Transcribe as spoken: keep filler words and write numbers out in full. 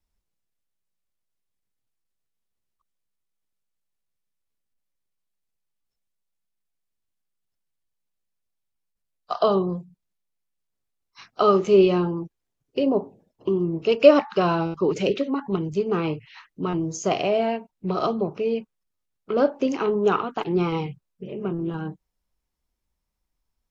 Ừ. Ừ thì ờ, cái mục ừm, cái kế hoạch ờ, cụ thể trước mắt mình thế này, mình sẽ mở một cái lớp tiếng Anh nhỏ tại nhà để mình ờ,